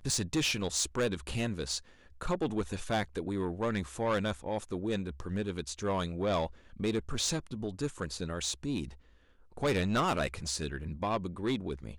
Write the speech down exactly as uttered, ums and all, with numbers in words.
This additional spread of canvas, coupled with the fact that we were running far enough off the wind to permit of its drawing well, made a perceptible difference in our speed. Quite a knot, I considered, and Bob agreed with me.